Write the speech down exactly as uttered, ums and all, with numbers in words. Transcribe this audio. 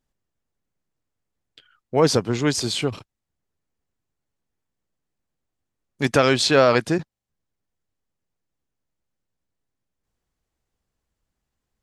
Ouais, ça peut jouer, c'est sûr. Et t'as réussi à arrêter?